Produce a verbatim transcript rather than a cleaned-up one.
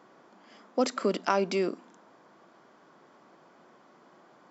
What could I do?